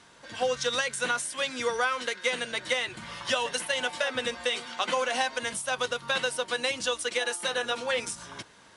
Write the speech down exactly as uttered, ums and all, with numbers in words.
Hold your legs and I swing you around again and again. Yo, this ain't a feminine thing. I'll go to heaven and sever the feathers of an angel to get a set of them wings.